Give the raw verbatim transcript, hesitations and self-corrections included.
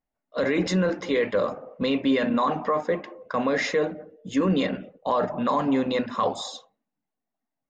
A regional theatre may be a non-profit, commercial, union or non-union house.